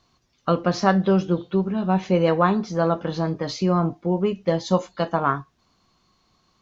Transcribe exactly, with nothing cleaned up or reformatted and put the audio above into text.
El passat dos d'octubre va fer deu anys de la presentació en públic de Softcatalà.